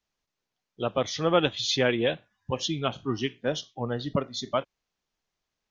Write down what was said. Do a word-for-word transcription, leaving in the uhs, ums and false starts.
La persona beneficiària pot signar els projectes on hagi participat.